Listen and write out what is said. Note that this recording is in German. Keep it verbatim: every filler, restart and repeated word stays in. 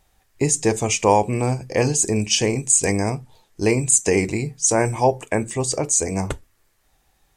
ist der verstorbene Alice-in-Chains-Sänger Layne Staley sein Haupteinfluss als Sänger.